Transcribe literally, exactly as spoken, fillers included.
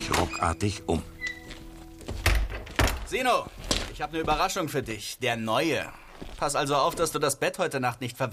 ruckartig um. Sino, ich habe eine Überraschung für dich. Der Neue. Pass also auf, dass du das Bett heute Nacht nicht verwirrst.